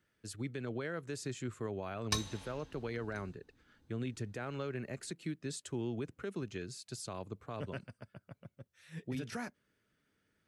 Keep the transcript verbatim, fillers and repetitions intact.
We've been aware of this issue for a while, and we've developed a way around it. You'll need to download and execute this tool with privileges to solve the problem. we, it's a trap.